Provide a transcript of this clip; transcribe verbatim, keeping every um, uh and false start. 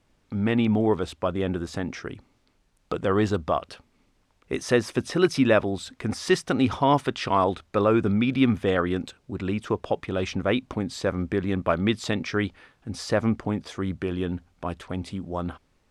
many more of us by the end of the century. But there is a but. It says fertility levels consistently half a child below the median variant would lead to a population of eight point seven billion by mid-century and seven point three billion by twenty one hundred.